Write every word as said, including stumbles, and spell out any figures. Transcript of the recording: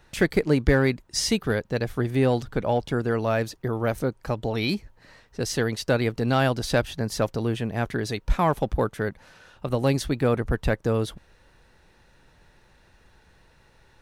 intricately buried secret that, if revealed, could alter their lives irrevocably. It's a searing study of denial, deception, and self-delusion. After is a powerful portrait of the lengths we go to protect those